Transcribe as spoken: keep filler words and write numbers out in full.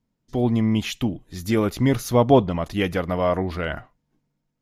Исполним мечту — сделать мир свободным от ядерного оружия.